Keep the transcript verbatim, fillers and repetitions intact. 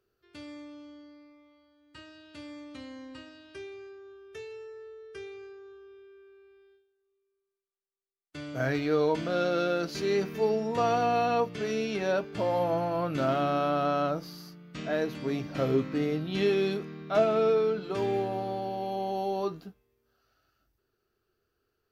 May your merciful love be upon us, as we hope in you, O Lord.